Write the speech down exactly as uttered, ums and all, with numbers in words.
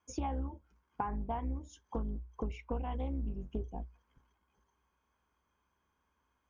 berezia du pandanus koxkorraren bilketak.